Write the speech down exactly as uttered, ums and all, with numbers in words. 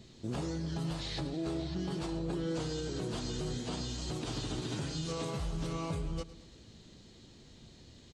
When you show me the way, nah, nah, nah.